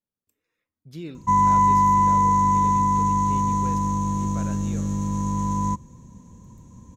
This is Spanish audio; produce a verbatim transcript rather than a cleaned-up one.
Jill ha desfilado en el evento de Kanye West y para Dior.